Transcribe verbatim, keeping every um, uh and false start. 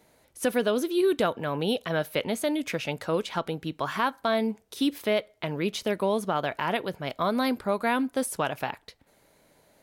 So for those of you who don't know me, I'm a fitness and nutrition coach helping people have fun, keep fit, and reach their goals while they're at it with my online program, The Sweat Effect.